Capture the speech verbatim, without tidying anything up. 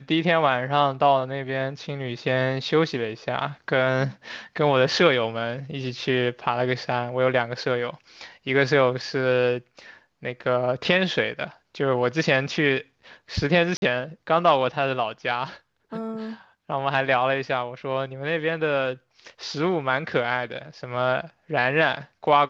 第一天晚上到了那边青旅，先休息了一下，跟跟我的舍友们一起去爬了个山。我有两个舍友，一个舍友是那个天水的，就是我之前去十天之前刚到过他的老家，嗯，然后我们还聊了一下，我说你们那边的食物蛮可爱的，什么冉冉、呱呱，